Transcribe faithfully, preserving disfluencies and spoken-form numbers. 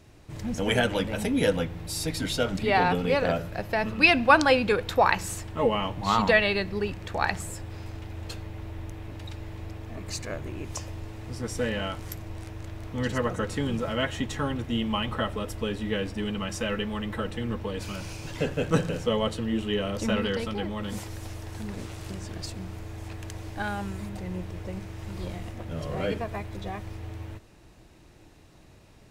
And we had like, I think we had like six or seven people yeah, donate we had that. A, a fair, we had one lady do it twice. Oh wow! Wow. She donated Leet twice. Extra Leet. I was gonna say, uh, when we were talking about cartoons, I've actually turned the Minecraft Let's Plays you guys do into my Saturday morning cartoon replacement. So I watch them usually uh, Saturday or Sunday it? morning. Um, do you need the thing? Yeah. All right. Give that back to Jack.